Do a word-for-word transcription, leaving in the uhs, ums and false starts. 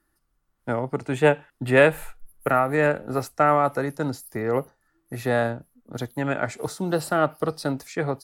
Jo, protože Jeff právě zastává tady ten styl, že řekněme až osmdesát procent všeho,